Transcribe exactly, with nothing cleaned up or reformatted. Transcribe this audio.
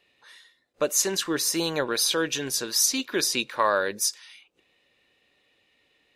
But since we're seeing a resurgence of secrecy cards,